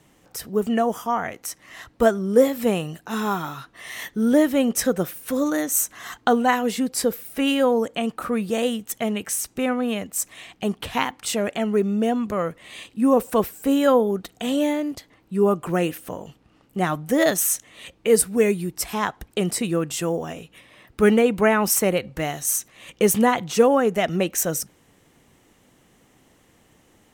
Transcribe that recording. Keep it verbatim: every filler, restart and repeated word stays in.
with no heart, but living, ah, living to the fullest allows you to feel and create and experience and capture and remember. You are fulfilled and you are grateful. Now, this is where you tap into your joy. Brené Brown said it best. It's not joy that makes us